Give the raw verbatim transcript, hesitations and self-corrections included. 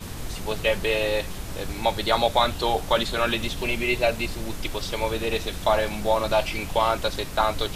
si potrebbe, eh, mo vediamo quanto, quali sono le disponibilità di tutti, possiamo vedere se fare un buono da cinquanta, settanta,